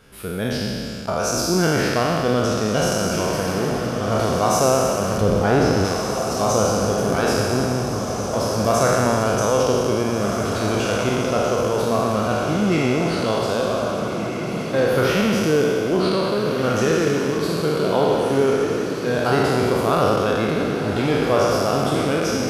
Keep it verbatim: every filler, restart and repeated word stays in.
für den Menschen. Aber es ist unheimlich spannend, wenn man sich den Rest anschaut. Man hat dort Wasser, man hat dort Eis. Das Wasser ist mit dem Eis verbunden. Aus dem Wasser kann man halt Sauerstoff gewinnen, man kann theoretisch Raketentreibstoff draus machen. Man hat in dem Mondstaub selber äh, verschiedenste Rohstoffe, die man sehr, sehr gut nutzen könnte, auch für äh, additive Verfahren, also drei D, um Dinge quasi zusammenzuschmelzen.